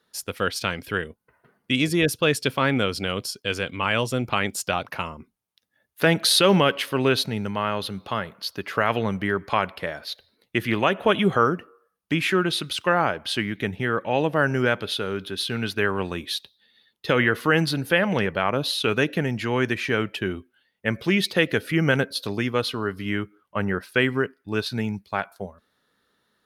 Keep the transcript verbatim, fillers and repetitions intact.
the first time through. The easiest place to find those notes is at miles and pints dot com. Thanks so much for listening to Miles and Pints, the Travel and Beer podcast. If you like what you heard, be sure to subscribe so you can hear all of our new episodes as soon as they're released. Tell your friends and family about us so they can enjoy the show too. And please take a few minutes to leave us a review on your favorite listening platform.